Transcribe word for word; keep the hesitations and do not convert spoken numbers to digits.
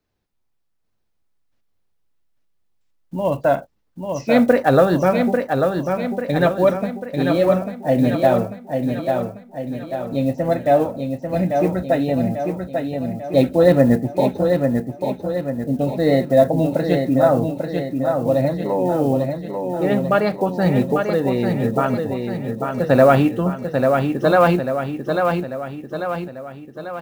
No, o sea, no, o sea, siempre al lado del banco, siempre al lado del banco, siempre en una puerta, en una puerta al mercado, al mercado, al mercado. Y en ese mercado, y en ese mercado siempre está lleno, siempre está lleno. Y ahí puedes vender tus cosas, puedes vender tus cosas, puedes vender. Entonces te da como un precio estimado, un precio estimado. Por ejemplo, por ejemplo, tienes varias cosas en el cofre del banco, del banco. Te sale bajito, te sale bajito, te sale bajito, te sale bajito, te sale bajito, te sale bajito, te sale bajito, te sale bajito, te sale bajito.